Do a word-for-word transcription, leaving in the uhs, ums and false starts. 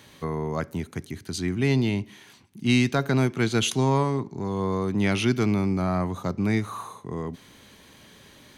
от них каких-то заявлений. И так оно и произошло. Неожиданно на выходных